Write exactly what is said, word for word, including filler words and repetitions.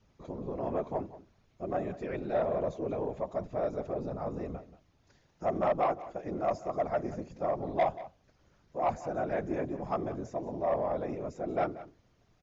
خذوا ذنوبكم ومن يطع الله ورسوله فقد فاز فوزا عظيما. أما بعد، فإن أصدق الحديث كتاب الله، وأحسن الهدي هدي محمد صلى الله عليه وسلم،